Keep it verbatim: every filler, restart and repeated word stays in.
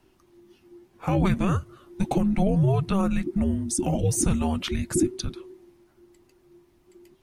However, the Kondomo dialect norms are also largely accepted.